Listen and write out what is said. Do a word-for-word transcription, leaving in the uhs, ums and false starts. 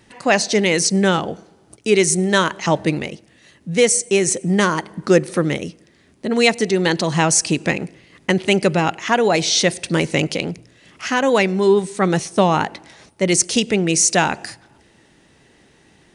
Question is no, it is not helping me. This is not good for me. Then we have to do mental housekeeping and think about, how do I shift my thinking? How do I move from a thought that is keeping me stuck